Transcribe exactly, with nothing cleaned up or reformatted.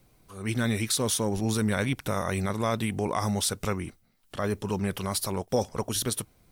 vyhnanie Hyksos z územia Egypta a ich nadvlády bol Ahmose prvý. Pravdepodobne to nastalo po roku tisícpäťsto